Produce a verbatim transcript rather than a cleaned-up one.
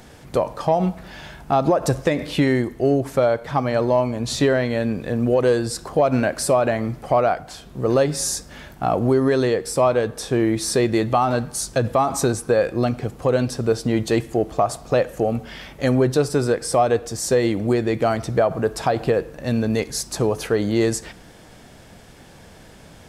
dot com. I'd like to thank you all for coming along and sharing in, in what is quite an exciting product release. Uh, we're really excited to see the advantage, advances that Lynk have put into this new G four Plus platform, and we're just as excited to see where they're going to be able to take it in the next two or three years.